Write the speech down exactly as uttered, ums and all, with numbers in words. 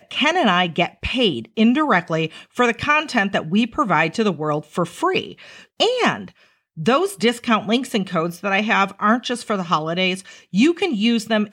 Ken and I get paid indirectly for the content that we provide to the world for free. And those discount links and codes that I have aren't just for the holidays. You can use them